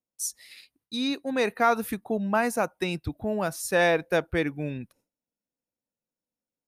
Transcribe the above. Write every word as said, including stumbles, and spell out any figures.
e o mercado ficou mais atento com uma certa pergunta.